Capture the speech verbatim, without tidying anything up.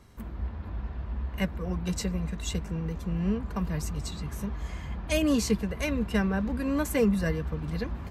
Hep o geçirdiğin kötü şeklindekinin tam tersi geçireceksin. En iyi şekilde, en mükemmel, bugünü nasıl en güzel yapabilirim?